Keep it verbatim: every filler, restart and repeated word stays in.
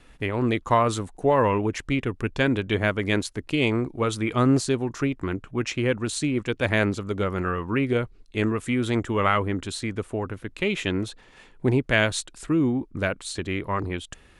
The only cause of quarrel which Peter pretended to have against the king was the uncivil treatment which he had received at the hands of the governor of Riga in refusing to allow him to see the fortifications when he passed through that city on his